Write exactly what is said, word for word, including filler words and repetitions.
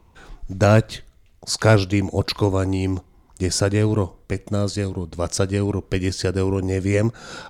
dať s každým očkovaním desať eur, pätnásť eur, dvadsať eur, päťdesiat eur, neviem,